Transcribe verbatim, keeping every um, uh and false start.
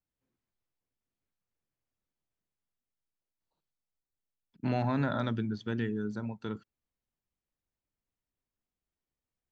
ما هو انا انا بالنسبه لي زي ما قلت لك.